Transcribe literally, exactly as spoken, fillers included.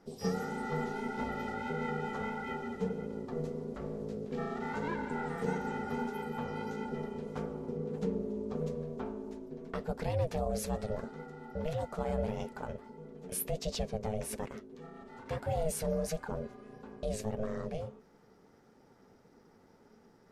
Ako krenete uzvodno, bilo kojom rekom, stići ćete do izvora. Tako je i sa muzikom. Izvor mali,